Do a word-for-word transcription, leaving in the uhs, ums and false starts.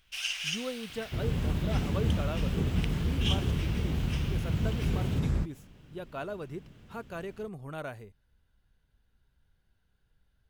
युएईच्या अल झफ्रा हवाई तळावर तीन मार्च एकवीस ते सत्तावीस मार्च एकवीस या कालावधीत हा कार्यक्रम होणार आहे.